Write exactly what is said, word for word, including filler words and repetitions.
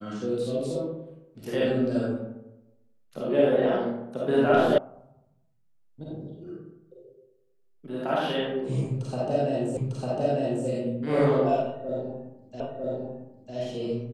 مع شوية صلصة بتبقى جامدة أوي. طب جامد يا عم. طب بتتعشى بتتعشى امتى؟ انت خدتها على لساني، انت خدتها على لساني. قول لي بقى، ولا تعشى ايه؟